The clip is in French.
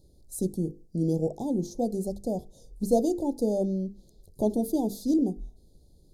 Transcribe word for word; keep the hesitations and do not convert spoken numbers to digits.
c'est que, numéro un, le choix des acteurs. Vous savez, quand, euh, quand on fait un film,